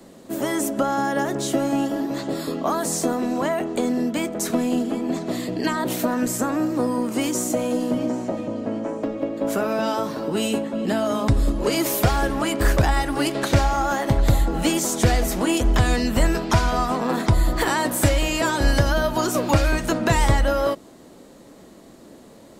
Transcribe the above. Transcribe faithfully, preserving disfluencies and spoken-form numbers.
This but a dream, or somewhere in between, not from some movie scene. For all we know, we fought, we cried, we clawed. These stripes, we earned them all. I'd say our love was worth the battle.